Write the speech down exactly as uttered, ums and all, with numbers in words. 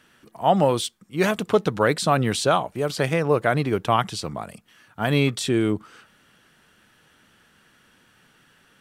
almost you have to put the brakes on yourself. You have to say, hey, look, I need to go talk to somebody. I need to